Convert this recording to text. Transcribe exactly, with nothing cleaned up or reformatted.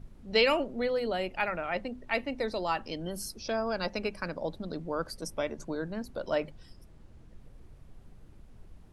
they don't really like, I don't know. I think, I think there's a lot in this show, and I think it kind of ultimately works despite its weirdness, but like,